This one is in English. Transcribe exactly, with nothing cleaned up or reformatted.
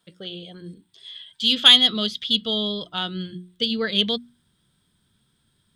Quickly, and do you find that most people, um, that you were able